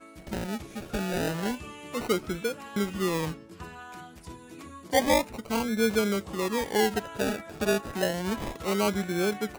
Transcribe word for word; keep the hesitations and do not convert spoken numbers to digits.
çıkımlarını bu şekilde izliyorum. Daha tutan gözenekleri oldukça sürüklenmiş olabiliyor.